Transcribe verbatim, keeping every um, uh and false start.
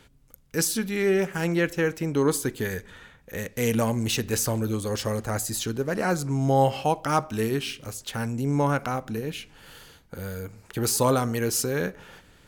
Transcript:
استودیوی هنگر ترتین درسته که اعلام میشه دسامبر دو هزار و چهار تأسیس شده، ولی از ماها قبلش، از چندین ماه قبلش که به سالم میرسه،